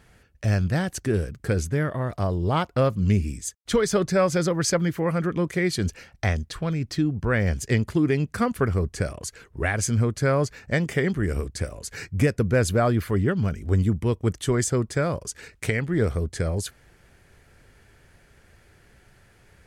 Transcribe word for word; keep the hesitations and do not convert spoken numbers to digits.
And that's good, because there are a lot of me's. Choice Hotels has over seventy-four hundred locations and twenty-two brands, including Comfort Hotels, Radisson Hotels, and Cambria Hotels. Get the best value for your money when you book with Choice Hotels. Cambria Hotels.